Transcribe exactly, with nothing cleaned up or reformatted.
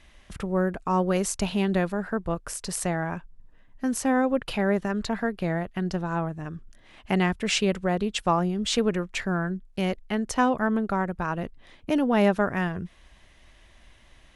Afterward, always to hand over her books to Sarah, and Sarah would carry them to her garret and devour them. And after she had read each volume, she would return it and tell Ermengarde about it in a way of her own.